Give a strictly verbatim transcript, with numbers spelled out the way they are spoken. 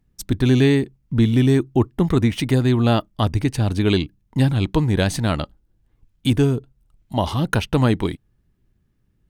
ഹോസ്പിറ്റലിലെ ബില്ലിലെ ഒട്ടും പ്രതീക്ഷിക്കാതെയുള്ള അധിക ചാർജുകളിൽ ഞാൻ അൽപ്പം നിരാശനാണ്. ഇത് മഹാകഷ്ടമായിപ്പോയി.